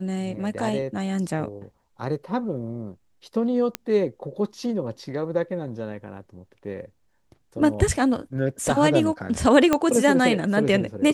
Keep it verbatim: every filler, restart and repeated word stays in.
ね、ね、毎回で、あれ、悩んじゃう。そう、あれ多分、人によって心地いいのが違うだけなんじゃないかなと思ってて、そまあの、確かあの、塗った触りご、肌の感じ。触り心地それそれそれ、じゃないな、なんていうの、それそれそれ。ね、